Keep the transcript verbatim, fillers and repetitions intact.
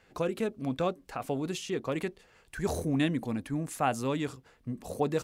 کاری که منتها تفاوتش چیه؟ کاری که توی خونه میکنه، توی اون فضای خود